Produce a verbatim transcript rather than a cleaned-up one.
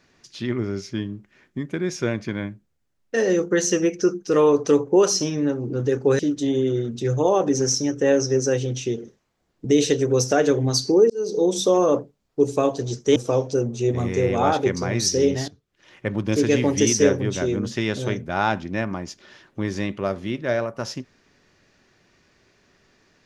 estilos assim. Interessante, né? É, eu percebi que tu tro trocou, assim, no, no decorrer de, de hobbies, assim, até às vezes a gente deixa de gostar de algumas coisas, ou só por falta de tempo, falta de manter É, o eu acho que é hábito, não mais sei, né? isso. O É que mudança que de vida, aconteceu viu, Gabi? Eu não contigo? sei a sua É. idade, né? Mas um exemplo, a vida, ela tá sempre